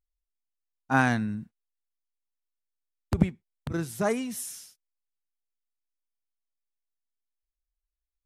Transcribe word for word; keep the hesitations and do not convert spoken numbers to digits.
And to be precise,